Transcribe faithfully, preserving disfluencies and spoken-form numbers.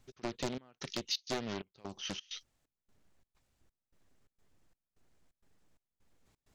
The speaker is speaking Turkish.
Proteinimi artık yetiştiremiyorum tavuksuz.